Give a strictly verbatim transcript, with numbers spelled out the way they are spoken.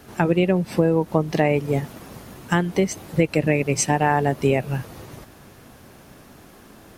abrieron fuego contra ella, antes de que regresara a la Tierra.